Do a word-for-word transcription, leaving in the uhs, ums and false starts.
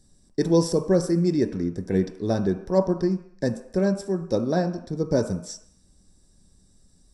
It will suppress immediately the great landed property and transfer the land to the peasants.